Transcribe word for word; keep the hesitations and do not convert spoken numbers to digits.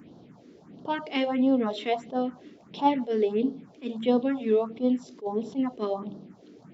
Park Avenue, Rochester, Campbell Lane, and German European School, Singapore.